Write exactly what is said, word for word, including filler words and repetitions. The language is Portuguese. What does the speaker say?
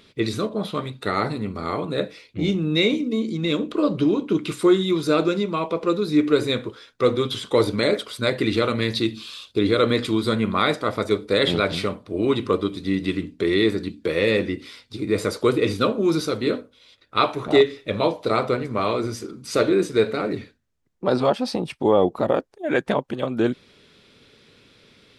Eles não consomem carne animal, né? E Hum. nem, nem e nenhum produto que foi usado animal para produzir. Por exemplo, produtos cosméticos, né? Que eles geralmente, que eles geralmente usam animais para fazer o teste lá de Uhum. shampoo, de produto de, de limpeza, de pele, de- dessas coisas. Eles não usam, sabia? Ah, Ah, porque é maltrato animal. Você sabia desse detalhe? mas eu acho assim, tipo, ah, o cara, ele tem a opinião dele.